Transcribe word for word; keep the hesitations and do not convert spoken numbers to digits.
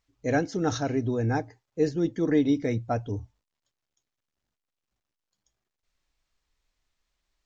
Erantzuna jarri duenak ez du iturririk aipatu.